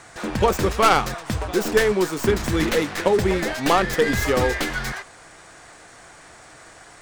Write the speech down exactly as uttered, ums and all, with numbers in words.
plus the foul. This game was essentially a Kobe Monte show.